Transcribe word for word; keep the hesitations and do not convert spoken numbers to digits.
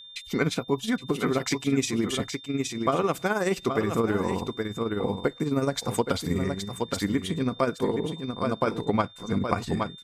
συγκεκριμένες απόψεις για το πώς πρέπει να ξεκινήσει η λήψη. Παρ' όλα αυτά έχει το περιθώριο ο παίκτης να αλλάξει τα φώτα στη λήψη και να πάρει το κομμάτι που δεν υπάρχει.